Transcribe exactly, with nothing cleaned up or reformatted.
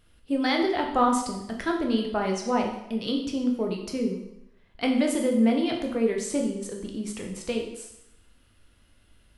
He landed at Boston accompanied by his wife in eighteen forty-two and visited many of the greater cities of the eastern states.